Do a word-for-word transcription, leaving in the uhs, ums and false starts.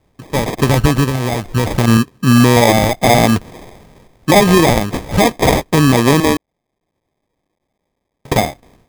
because I think you're going to like this one more. Um, Legoland, Pets in the Women's